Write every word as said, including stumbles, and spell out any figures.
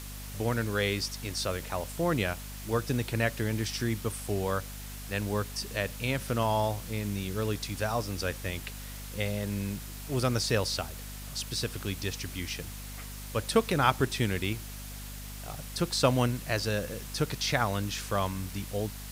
born and raised in Southern California, worked in the connector industry before, then worked at Amphenol in the early two thousands, I think, and was on the sales side, specifically distribution. But took an opportunity, uh, took someone as a, took a challenge from the old